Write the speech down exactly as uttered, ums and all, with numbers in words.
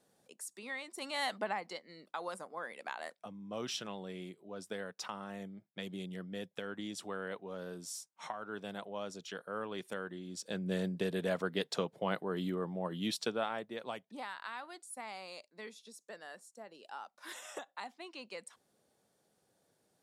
experiencing it, but I didn't, I wasn't worried about it. Emotionally, was there a time maybe in your mid thirties where it was harder than it was at your early thirties? And then did it ever get to a point where you were more used to the idea? Like, yeah, I would say there's just been a steady up. I think it gets